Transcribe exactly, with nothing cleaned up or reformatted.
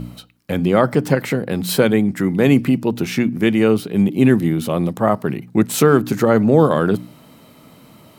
and the architecture and setting drew many people to shoot videos and interviews on the property, which served to drive more artists